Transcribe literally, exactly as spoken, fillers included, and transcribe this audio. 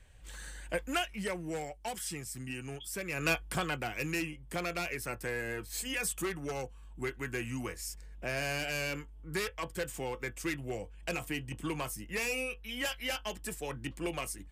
Na ya war options mienu senia na Canada and they, Canada is at a fierce trade war with, with the U S. Um, they opted for the trade war and a diplomacy. Yeah, yeah, yeah, opted for diplomacy.